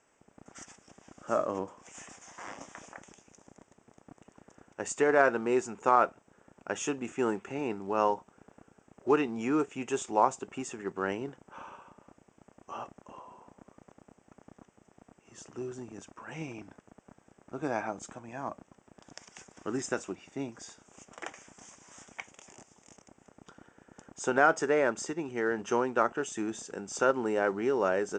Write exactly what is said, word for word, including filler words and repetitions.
Uh-oh. I stared at it amazed and thought, I should be feeling pain. Well, wouldn't you if you just lost a piece of your brain? Uh-oh. He's losing his brain. Look at that, how it's coming out. Or at least that's what he thinks. So now today I'm sitting here enjoying Doctor Seuss, and suddenly I realize